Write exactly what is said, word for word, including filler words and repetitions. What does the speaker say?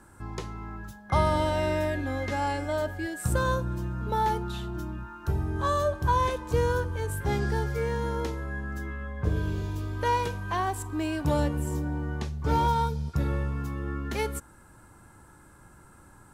Arnold, I love you so much. All I do is think of you. They ask me what's